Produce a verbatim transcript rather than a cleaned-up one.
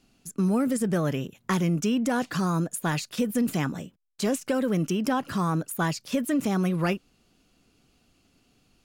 More visibility at Indeed.com slash kids and family. Just go to Indeed.com slash kids and family right